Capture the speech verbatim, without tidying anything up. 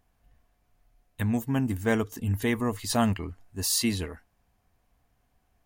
A movement developed in favor of his uncle, the Caesar.